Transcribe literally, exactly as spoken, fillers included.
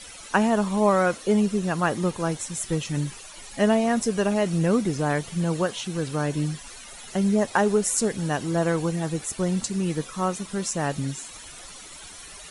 I had a horror of anything that might look like suspicion, and I answered that I had no desire to know what she was writing, and yet I was certain that letter would have explained to me the cause of her sadness.